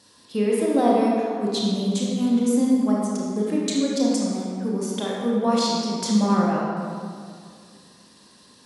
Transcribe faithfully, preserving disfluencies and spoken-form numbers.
Here is a letter which Major Anderson wants delivered to a gentleman who will start for Washington tomorrow.